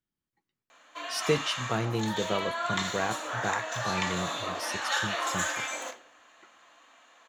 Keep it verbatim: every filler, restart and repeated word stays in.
Stitch binding developed from wrap back binding in the sixteenth century.